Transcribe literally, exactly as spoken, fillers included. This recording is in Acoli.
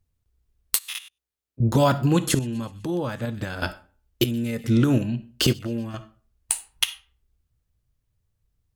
Got mucung mabor adada inget lum ki bunga.